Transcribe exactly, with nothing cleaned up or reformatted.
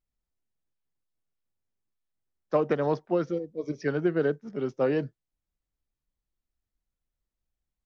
Todos tenemos pues, eh, posiciones diferentes, pero está bien.